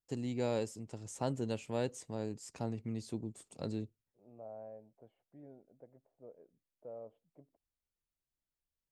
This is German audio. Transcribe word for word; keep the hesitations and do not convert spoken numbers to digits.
Liga ist interessant in der Schweiz, weil das kann ich mir nicht so gut, also Nein, das Spiel, da gibt's, da gibt's